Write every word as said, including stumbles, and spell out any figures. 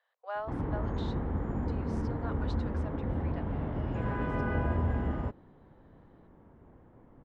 Well, Samelich, do you still not wish to accept your freedom?